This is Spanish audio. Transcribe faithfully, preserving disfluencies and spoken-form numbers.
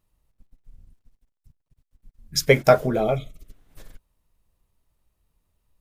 Espectacular.